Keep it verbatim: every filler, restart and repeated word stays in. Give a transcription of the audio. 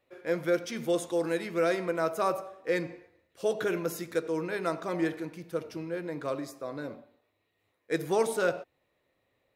Են վերջի ոսկորների վրայի մնացած են փոքր մսի կտորներն անգամ երկնքի թռչուններն են գալիս տանը։ Այդ որսը